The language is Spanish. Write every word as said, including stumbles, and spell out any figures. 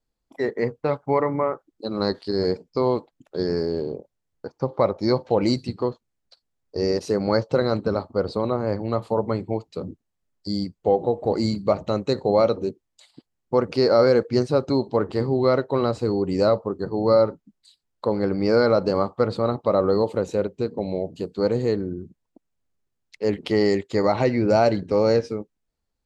que esta forma en la que estos, eh, estos partidos políticos eh, se muestran ante las personas es una forma injusta y poco co- y bastante cobarde. Porque, a ver, piensa tú, ¿por qué jugar con la seguridad? ¿Por qué jugar con el miedo de las demás personas para luego ofrecerte como que tú eres el, el que, el que vas a ayudar y todo eso?